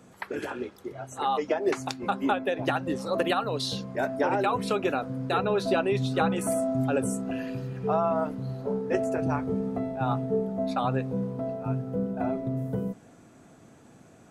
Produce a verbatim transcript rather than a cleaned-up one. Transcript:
Der Janik, ja. Der Janis. Der Janis oder Janos. Ja, ja. Ich glaube schon genannt. Janos, Janis, Janis, alles. Äh, letzter Tag. Ja, schade. schade. Ähm,